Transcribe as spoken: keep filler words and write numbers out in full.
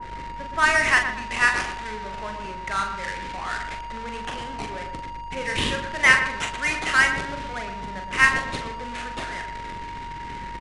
The fire had to be passed through before he had gone very far, and when he came to it, Peter shook the napkins three times in the flames, and the passage opened for trim.